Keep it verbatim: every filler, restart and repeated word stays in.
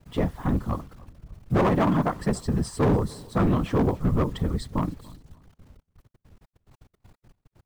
Jeff Hancock, though I don't have access to the source, so I'm not sure what provoked her response.